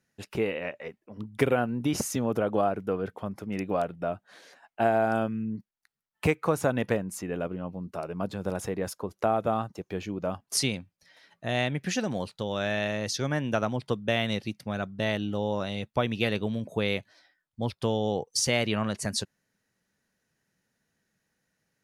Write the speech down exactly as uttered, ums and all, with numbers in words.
il che è, è un grandissimo traguardo per quanto mi riguarda. Um, che cosa ne pensi della prima puntata? Immagino te la sei riascoltata, ti è piaciuta? Sì, eh, mi è piaciuta molto, eh, secondo me è andata molto bene, il ritmo era bello, e poi Michele comunque molto serio, no? Nel senso